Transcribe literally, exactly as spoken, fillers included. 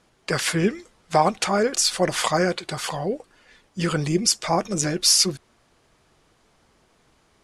Der Film warnt teils vor der Freiheit der Frau, ihren Lebenspartner selbst zu wählen.